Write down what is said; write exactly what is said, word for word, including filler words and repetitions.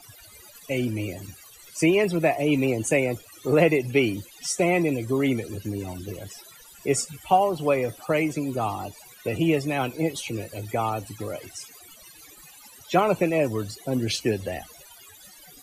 Amen. So he ends with that amen, saying, let it be. Stand in agreement with me on this. It's Paul's way of praising God that he is now an instrument of God's grace. Jonathan Edwards understood that.